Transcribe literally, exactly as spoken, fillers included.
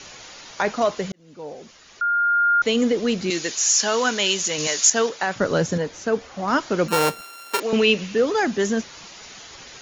I call it the hidden gold. Thing that we do that's so amazing, it's so effortless, and it's so profitable. But when we build our business